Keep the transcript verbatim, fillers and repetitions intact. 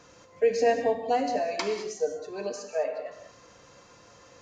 For example, Plato uses them to illustrate it.